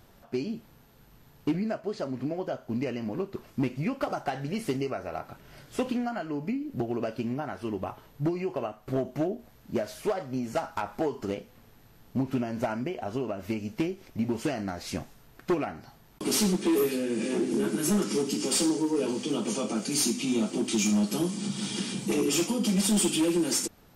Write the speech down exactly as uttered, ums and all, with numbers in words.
pays et puis na poche mutu moko ta kundi ale moloto mais yoka ba kabili sende bazalaka soki ngana lobby bokoloba ki ngana zoloba boyoka ba propos ya soi-disant apôtre mutu na nzambe azoloba vérité liboso ya nation tolanda. S'il vous plaît, dans une préoccupation, on va retourner à Papa Patrice et puis à Apôtre Jonathan. Et je crois qu'ils sont sur